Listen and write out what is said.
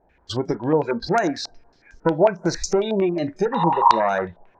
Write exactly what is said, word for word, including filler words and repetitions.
with the grills in place, but once the staining and finish is applied,